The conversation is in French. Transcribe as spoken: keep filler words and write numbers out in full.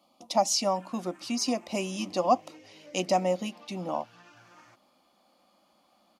L'exploitation couvre plusieurs pays d'Europe et d'Amérique du Nord.